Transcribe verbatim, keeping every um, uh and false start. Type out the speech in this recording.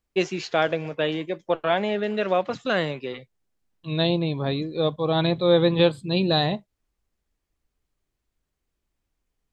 कैसी स्टार्टिंग बताइए कि पुराने एवेंजर वापस लाए हैं क्या ये? नहीं नहीं भाई, अ, पुराने तो एवेंजर्स नहीं लाए हैं।